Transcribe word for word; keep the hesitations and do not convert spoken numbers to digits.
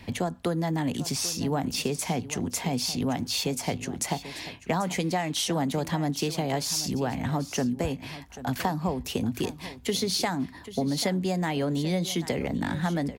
就要蹲在那里一直洗碗、切菜、煮菜、洗碗、切菜、煮菜，然后全家人吃完之后，他们接下来要洗碗，然后准备呃饭后甜点，就是像我们身边啊有你认识的人啊，他们